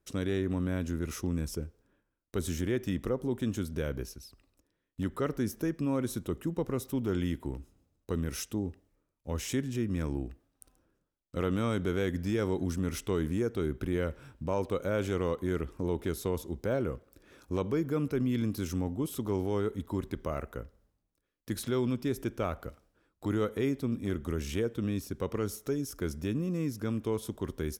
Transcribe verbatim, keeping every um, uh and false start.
šnarėjimo medžių viršūnėse, pasižiūrėti į praplaukiančius debesis. Juk kartais taip norisi tokių paprastų dalykų, pamirštų, o širdžiai mielų. Ramioj beveik Dievo užmirštoj vietoj prie Balto ežero ir Laukėsos upelio labai gamtą mylintis žmogus sugalvojo įkurti parką. Tiksliau nutiesti taką, kuriuo eitum ir grožėtumeisi paprastais kasdieniniais gamtos sukurtais